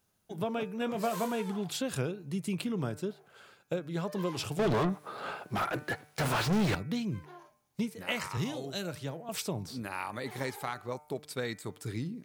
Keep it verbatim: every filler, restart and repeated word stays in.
Waarmee, nee, maar waar, waarmee ik bedoel te zeggen, die tien kilometer, uh, je had hem wel eens gewonnen, maar d- dat was niet jouw ding. Niet nou, echt heel erg jouw afstand. Nou, maar ik reed vaak wel top twee, top drie.